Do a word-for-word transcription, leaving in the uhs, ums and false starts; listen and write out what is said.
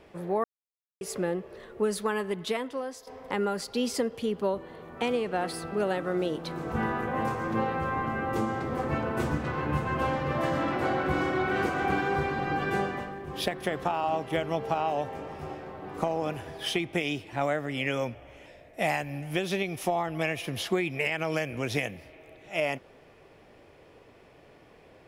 war policeman was one of the gentlest and most decent people any of us will ever meet. Secretary Powell, General Powell, Cohen, C P, however you knew him, and visiting foreign minister from Sweden, Anna Lindh, was in. And